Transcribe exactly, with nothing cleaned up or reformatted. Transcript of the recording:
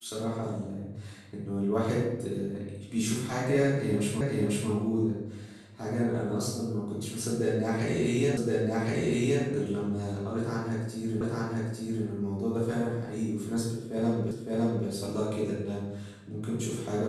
بصراحة ال- إنه الواحد آه، بيشوف حاجة هي مش مو- هي مش موجودة. حاجة أنا أنا أصلا ما كنتش مصدق إنها حقيقية مصدق إنها حقيقية غير لما قريت عنها كتير قريت عنها كتير إن الموضوع ده فعلا حقيقي، وفي ناس بت- فعلا بت- فعلا بيحصل لها كده، إنها ممكن تشوف حاجة